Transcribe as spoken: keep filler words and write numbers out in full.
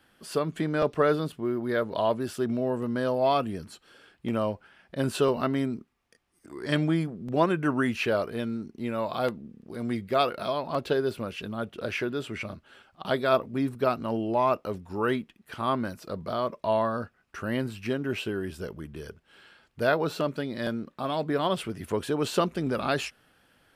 some female presence. We, we have obviously more of a male audience, you know. And so, I mean, and we wanted to reach out, and, you know, I, and we got, I'll, I'll tell you this much, and I, I shared this with Sean. I got, we've gotten a lot of great comments about our transgender series that we did. That was something, and, and I'll be honest with you folks, it was something that I